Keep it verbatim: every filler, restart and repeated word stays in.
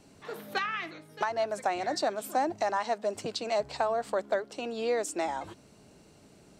My name is Diana Jemison, and I have been teaching at Keller for thirteen years now.